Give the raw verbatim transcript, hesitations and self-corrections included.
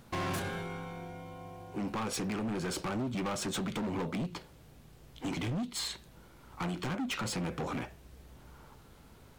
Un pál se vylomil ze spaní, dívá se, co by to mohlo být. Nikde nic. Ani trávička se nepohne.